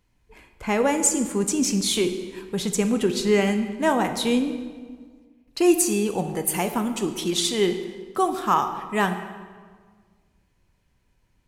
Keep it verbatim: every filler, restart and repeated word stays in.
台湾幸福进行曲，我是节目主持人廖婉君。这一集我们的采访主题是共好让